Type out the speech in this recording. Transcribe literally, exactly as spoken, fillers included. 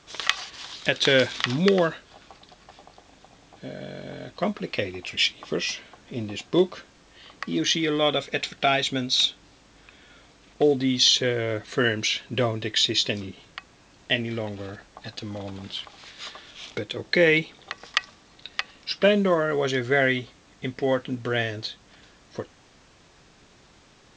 At uh, more uh, complicated receivers in this book, you see a lot of advertisements. All these uh, firms don't exist any any longer at the moment. But okay. Splendor was a very important brand for